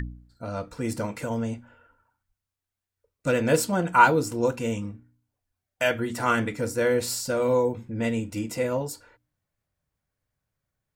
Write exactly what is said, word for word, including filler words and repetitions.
Uh, please don't kill me. But in this one, I was looking every time because there's so many details.